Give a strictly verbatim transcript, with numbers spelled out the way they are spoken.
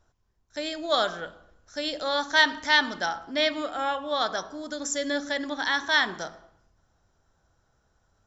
He was, he a ham tamed, never a word good sin hen hand.